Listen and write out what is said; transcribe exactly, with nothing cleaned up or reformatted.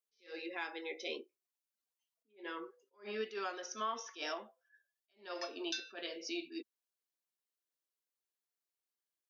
steel you have in your tank, you know, or you would do on the small scale and know what you need to put in. So you'd be